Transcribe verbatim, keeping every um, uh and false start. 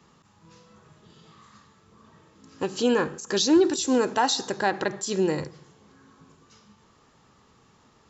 афина скажи мне почему наташа такая противная